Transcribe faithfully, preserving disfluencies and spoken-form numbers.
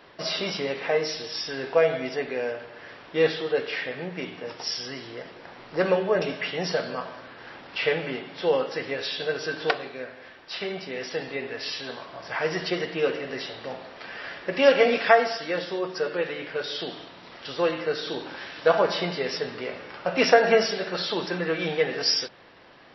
七节开始是关于这个耶稣的权柄的质疑，人们问你凭什么权柄做这些事？那个是做那个清洁圣殿的事嘛，还是接着第二天的行动。那第二天一开始，耶稣责备了一棵树，只做一棵树，然后清洁圣殿。那第三天是那棵树真的就应验了，就死了。